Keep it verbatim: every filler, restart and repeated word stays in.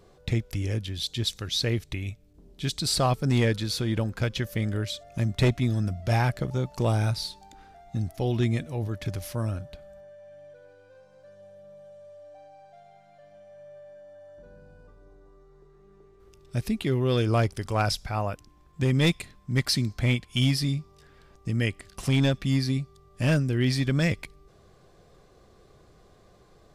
tape the edges just for safety, just to soften the edges so you don't cut your fingers. I'm taping on the back of the glass and folding it over to the front. I think you'll really like the glass palette. They make mixing paint easy, they make cleanup easy, and they're easy to make.